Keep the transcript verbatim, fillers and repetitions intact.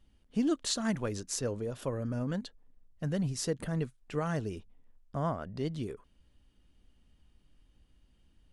He looked sideways at Sylvia for a moment, and then he said kind of dryly, "Ah, did you?"